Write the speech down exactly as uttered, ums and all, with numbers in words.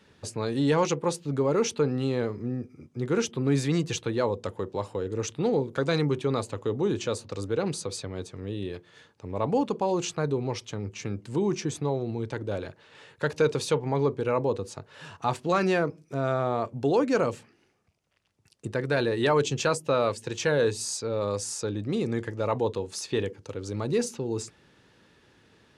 И я уже просто говорю, что не, не говорю, что ну извините, что я вот такой плохой. Я говорю, что ну когда-нибудь у нас такое будет, сейчас вот разберемся со всем этим, и там работу получше найду, может, что-нибудь выучусь новому и так далее. Как-то это все помогло переработаться. А в плане э, блогеров и так далее, я очень часто встречаюсь э, с людьми, ну и когда работал в сфере, которая взаимодействовала,